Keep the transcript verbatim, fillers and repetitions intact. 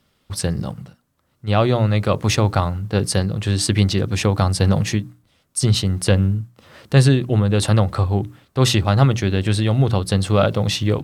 蒸笼的，你要用那个不锈钢的蒸笼，就是食品级的不锈钢蒸笼去进行蒸。但是我们的传统客户都喜欢，他们觉得就是用木头蒸出来的东西有